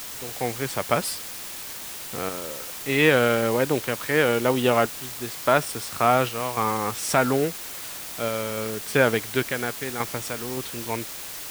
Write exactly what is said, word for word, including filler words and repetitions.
Donc en vrai, ça passe. Euh, et euh, ouais, donc après, euh, là où il y aura le plus d'espace, ce sera genre un salon, euh, tu sais, avec deux canapés l'un face à l'autre, une grande